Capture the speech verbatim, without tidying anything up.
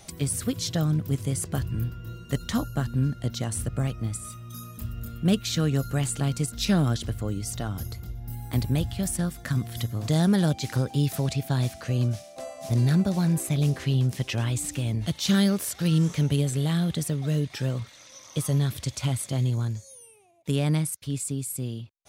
is switched on with this button. The top button adjusts the brightness. Make sure your breast light is charged before you start. And make yourself comfortable. Dermalogical E forty-five cream, the number one selling cream for dry skin. A child's scream can be as loud as a road drill. It's enough to test anyone. The N S P C C.